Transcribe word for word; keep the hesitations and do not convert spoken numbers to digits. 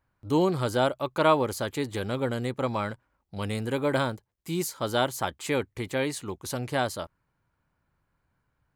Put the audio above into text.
दोन हजार अकरा वर्साचे जनगणने प्रमाण मनेन्द्रगढांत तीस हजार सातशें अठ्ठेचाळीस लोकसंख्या आसा.